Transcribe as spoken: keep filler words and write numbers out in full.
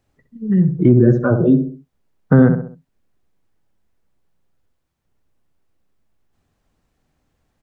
E dessa vez. Ah,